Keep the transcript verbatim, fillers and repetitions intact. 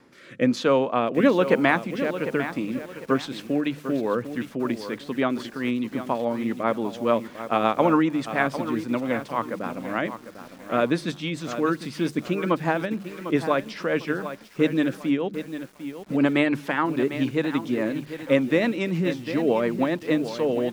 And so uh, we're going to look at Matthew chapter thirteen, verses forty-four through forty-six. They'll be on the screen. You can follow along in your Bible as well. Uh, I want to read these passages, and then we're going to talk about them, all right? Uh, this is Jesus' words. He says, "The kingdom of heaven is like treasure hidden in a field. When a man found it, he hid it again, and then in his joy went and sold